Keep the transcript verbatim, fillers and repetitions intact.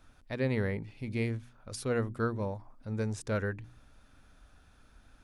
At any rate, he gave a sort of gurgle and then stuttered.